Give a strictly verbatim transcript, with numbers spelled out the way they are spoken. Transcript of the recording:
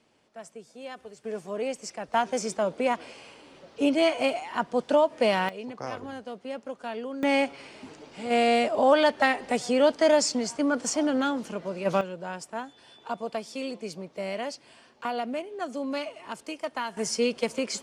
Τα στοιχεία από τις πληροφορίες της κατάθεσης, τα οποία είναι ε, αποτρόπαια, είναι πράγματα τα οποία προκαλούν ε, όλα τα, τα χειρότερα συναισθήματα σε έναν άνθρωπο διαβάζοντάς τα, από τα χείλη της μητέρας. Αλλά μένει να δούμε αυτή η κατάθεση και αυτή η